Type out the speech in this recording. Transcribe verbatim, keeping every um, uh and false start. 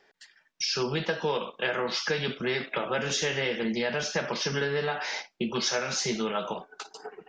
Zubietako errauskailu proiektua berriz ere geldiaraztea posible dela ikusarazi duelako.